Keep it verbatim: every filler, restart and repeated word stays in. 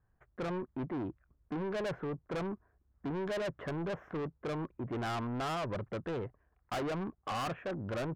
सूत्रम् इति पिङ्गलसूत्रं पिङ्गलछन्दसूत्रम् इति नाम्ना वर्तते। अयम् आर्षग्रन्थ